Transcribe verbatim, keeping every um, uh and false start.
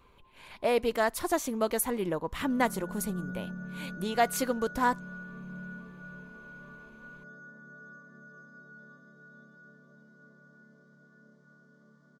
애비가 처자식 먹여 살리려고 밤낮으로 고생인데 네가 지금부터